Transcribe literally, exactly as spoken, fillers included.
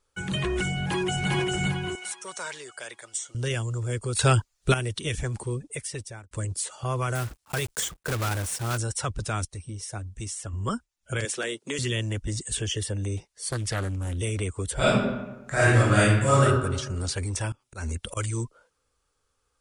श्रोताहरूले यो कार्यक्रम सुन्दै आउनु भएको छ प्लानेट एफएम को एक सय चार दशमलव छ बाट हरेक शुक्रबार साँझ छ पचास देखि सात बीस सम्म र यसलाई न्युजिल्यान्ड नेप्लिज एसोसिएसनले सञ्चालनमा ल्याइरहेको छ। कार्यक्रमलाई अनलाइन पनि सुन्न सकिन्छ प्लानेट अडियो